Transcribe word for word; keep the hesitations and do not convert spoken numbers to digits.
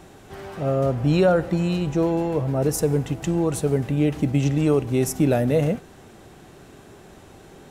B R T जो हमारे बहत्तर और अठहत्तर की बिजली और गैस की लाइनें हैं,